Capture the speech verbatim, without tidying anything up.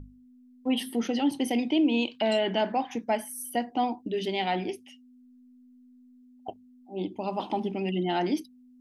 Oui, il faut choisir une spécialité, mais euh, d'abord, tu passes sept ans de généraliste, oui, pour avoir ton diplôme de généraliste.